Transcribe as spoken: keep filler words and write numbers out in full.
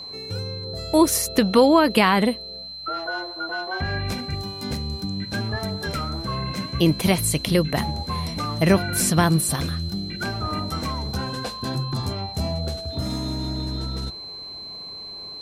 Ostbågar. Intresseklubben. Råttsvansarna.